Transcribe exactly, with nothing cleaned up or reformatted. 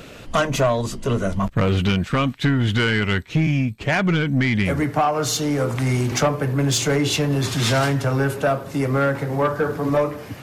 I'm Charles de Ledesma. President Trump Tuesday at a key cabinet meeting. Every policy of the Trump administration is designed to lift up the American worker, promote